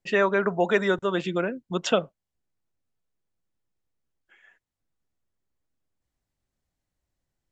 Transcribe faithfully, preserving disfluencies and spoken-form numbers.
সে ওকে একটু বকে দিও তো বেশি করে, বুঝছো?